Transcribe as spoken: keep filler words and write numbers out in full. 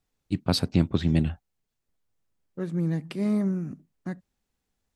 y pasatiempos, Jimena? Pues mira que mm,